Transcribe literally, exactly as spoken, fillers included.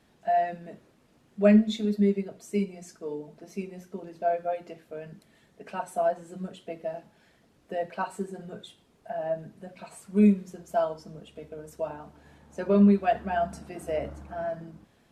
Um, when she was moving up to senior school, the senior school is very, very different. The class sizes are much bigger. The classes are much, um, the classrooms themselves are much bigger as well. So when we went round to visit and